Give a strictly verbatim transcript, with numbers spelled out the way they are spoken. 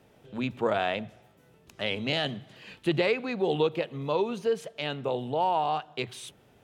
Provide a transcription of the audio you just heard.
we pray, amen. Today we will look at Moses and the law explained